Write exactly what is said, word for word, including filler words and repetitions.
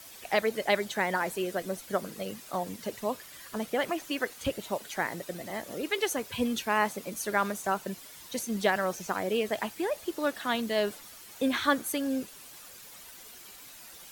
everything, every trend I see is like most predominantly on TikTok. And I feel like my favorite TikTok trend at the minute, or even just like Pinterest and Instagram and stuff, and just in general society, is like I feel like people are kind of enhancing